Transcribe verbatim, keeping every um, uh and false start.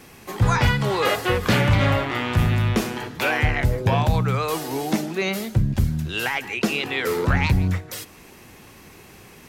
Whitewood, black water rolling like in Iraq.